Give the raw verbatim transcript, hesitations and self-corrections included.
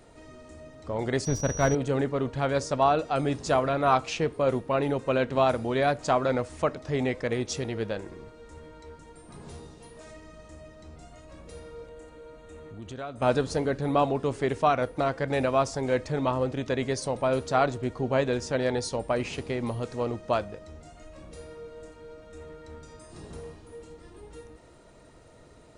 કોંગ્રેસે સરકારની ઉજવણી પર ઉઠાવ્યા સવાલ। અમિત ચાવડાના આક્ષેપ પર રૂપાણીનો પલટવાર, બોલ્યા ચાવડા નફ્ફટ થઈને કરે છે નિવેદન। ગુજરાત ભાજપ સંગઠનમાં મોટો ફેરફાર, રત્નાકરને નવા સંગઠન મહામંત્રી તરીકે સોંપાયો ચાર્જ, ભીખુભાઈ દલસાણીયાને સોંપાઈ શકે મહત્વનું પદ।